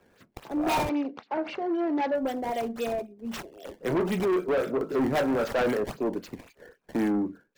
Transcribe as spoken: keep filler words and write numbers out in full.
And then I'll show you another one that I did recently. And what did you do? What, what, you had an assignment in school to to